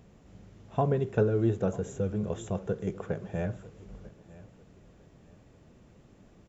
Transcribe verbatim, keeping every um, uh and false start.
how many calories does a serving of Salted Egg Crab have